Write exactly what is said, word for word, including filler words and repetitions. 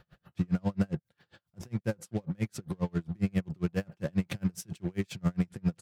you know, and that I think that's what makes a grower, is being able to adapt to any kind of situation or anything that's